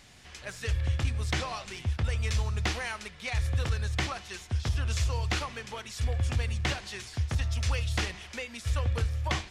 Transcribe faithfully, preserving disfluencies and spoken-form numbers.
As if he was godly, laying on the ground, the gas still in his clutches. Should've saw it coming, but he smoked too many Dutches. Situation made me sober as fuck.